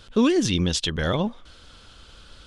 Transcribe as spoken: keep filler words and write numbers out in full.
Who is he, Mister Barrel?